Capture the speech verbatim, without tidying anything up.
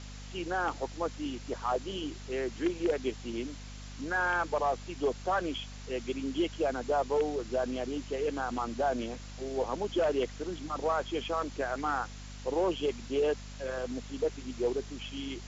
سینا حکومەتی اتحادی گوێی ئەگرتین نا بەڕاستی دۆستانیش گرنگیەکیانەدا بەو زانیاریی کە ئێمە ئەماندانێ و هەموو جارێک ترژمان ڕاکێشان کە ئەمە ڕۆژێک دێت مصیبەتێکی گەورە تووشی